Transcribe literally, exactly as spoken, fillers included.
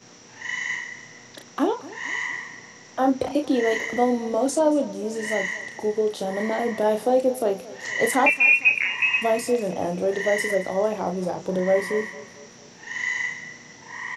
I don't, I'm picky, like, the most I would use is, like, Google Gemini, but I feel like it's, like, it's hard devices and Android devices, like, all I have is Apple devices.